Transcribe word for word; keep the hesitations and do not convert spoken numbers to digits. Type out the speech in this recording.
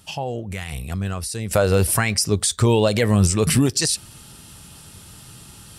whole gang. I mean, I've seen photos. Frank's looks cool. Like everyone's looks just